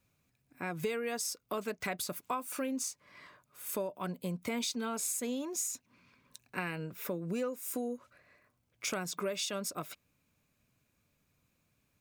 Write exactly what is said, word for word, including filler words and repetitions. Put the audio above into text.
uh, various other types of offerings for unintentional sins and for willful transgressions of